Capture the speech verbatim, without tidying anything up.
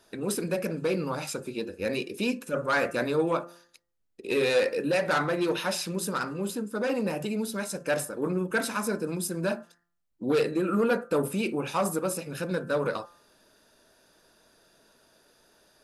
الموسم ده كان باين انه هيحصل فيه كده، يعني في تتبعات، يعني هو آه، اللعب عمال يوحش موسم عن موسم، فباين ان هتيجي موسم يحصل كارثه، وانه الكارثه حصلت الموسم ده، ولولا التوفيق والحظ بس احنا خدنا الدوري. اه